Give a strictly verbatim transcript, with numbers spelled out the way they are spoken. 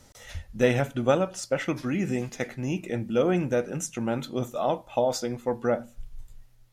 They have developed special breathing technique in blowing that instrument without pausing for breath.